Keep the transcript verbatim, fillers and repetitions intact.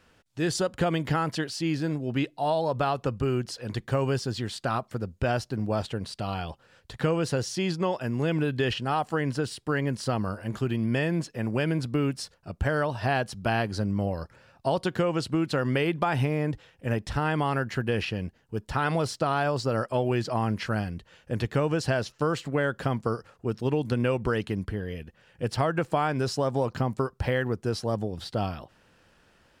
This upcoming concert season will be all about the boots, and Tecovas is your stop for the best in Western style. Tecovas has seasonal and limited edition offerings this spring and summer, including men's and women's boots, apparel, hats, bags, and more. All Tecovas boots are made by hand in a time-honored tradition with timeless styles that are always on trend. And Tecovas has first wear comfort with little to no break-in period. It's hard to find this level of comfort paired with this level of style.